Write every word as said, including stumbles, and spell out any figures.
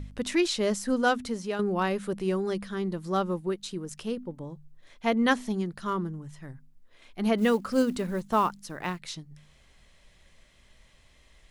Patricius, who loved his young wife with the only kind of love of which he was capable, had nothing in common with her, and had no clue to her thoughts or actions.